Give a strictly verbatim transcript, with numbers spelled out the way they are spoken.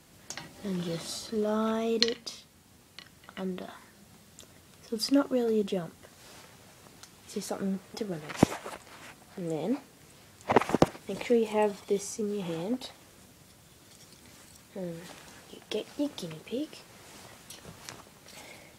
and just slide it under. So it's not really a jump. It's just something to run over. And then make sure you have this in your hand. And you get your guinea pig.